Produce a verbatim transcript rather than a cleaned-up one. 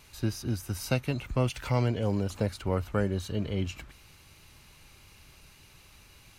This is the second most common illness next to arthritis in aged people.